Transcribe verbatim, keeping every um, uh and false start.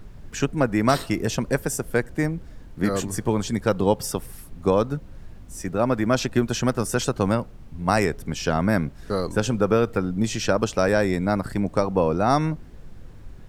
פשוט מדהימה, כי יש שם אפס אפקטים, והיא פשוט סיפור שנקרא Drops of God, סדרה מדהימה שכאילו אתה שומע את הנושא שאתה אומר, מייט, משעמם. זה שמדברת על מישהי שאבא שלה היה היינן הכי מוכר בעולם,